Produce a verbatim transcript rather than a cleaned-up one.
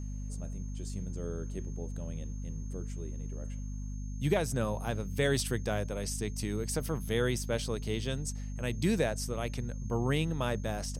And I think just humans are capable of going in, in virtually any direction. You guys know I have a very strict diet that I stick to, except for very special occasions. And I do that so that I can bring my best